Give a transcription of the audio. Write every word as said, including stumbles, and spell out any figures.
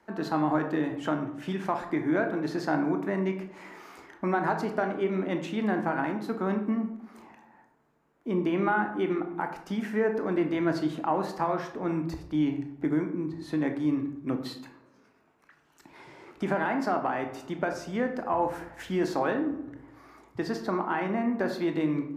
Das haben wir heute schon vielfach gehört und es ist auch notwendig. Und man hat sich dann eben entschieden, einen Verein zu gründen, in dem man eben aktiv wird und in dem man sich austauscht und die berühmten Synergien nutzt. Die Vereinsarbeit, die basiert auf vier Säulen. Das ist zum einen, dass wir den